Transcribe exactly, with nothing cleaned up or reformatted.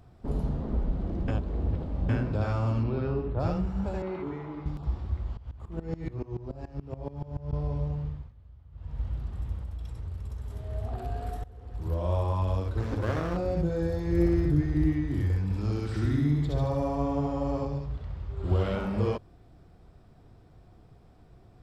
And down will come baby, cradle and all. Rock-a-bye baby in the treetop when the